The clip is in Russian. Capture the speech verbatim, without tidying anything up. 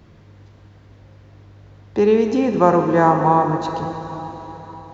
переведи два рубля мамочке